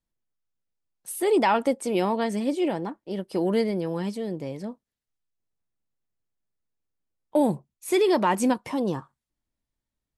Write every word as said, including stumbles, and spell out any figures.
쓰리 나올 때쯤 영화관에서 해주려나? 이렇게 오래된 영화 해주는 데에서? 어, 쓰리가 마지막 편이야.